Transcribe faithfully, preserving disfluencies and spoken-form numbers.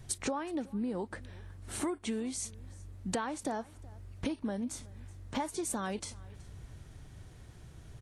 strain of milk, fruit juice, dyestuff, pigment, pesticide,